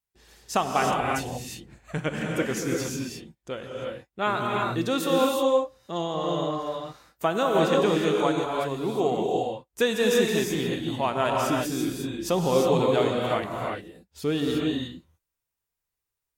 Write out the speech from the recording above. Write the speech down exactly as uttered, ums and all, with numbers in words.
上班通勤这个事情。对对，那也就是说，呃，反正我以前就有一个观念说，如果这一件事可以避免的话，那是不是生活会过得比较愉快一点？所以